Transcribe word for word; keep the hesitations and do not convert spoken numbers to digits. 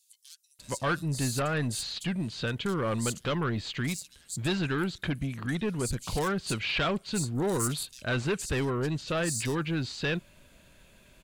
Art and Design's Student Center on Montgomery Street, visitors could be greeted with a chorus of shouts and roars as if they were inside Georgia's San